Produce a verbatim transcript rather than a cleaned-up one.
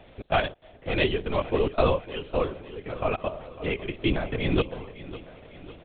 ¿sabes? En ellos tenemos el fuego, el sol, eh, Cristina teniendo